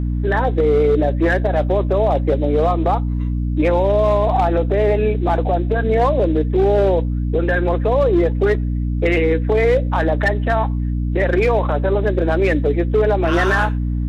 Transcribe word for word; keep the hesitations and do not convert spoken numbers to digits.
de la ciudad de Tarapoto hacia Moyobamba. Uh-huh. Llegó al hotel Marco Antonio, donde estuvo, donde almorzó, y después eh, fue a la cancha de Rioja a hacer los entrenamientos. Yo estuve en la mañana... Ah.